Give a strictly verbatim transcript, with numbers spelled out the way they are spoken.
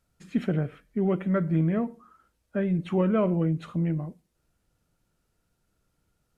istifraf, iwakken ad d-iniɣ ayen ttwaliɣ d wayen ttxemmimeɣ.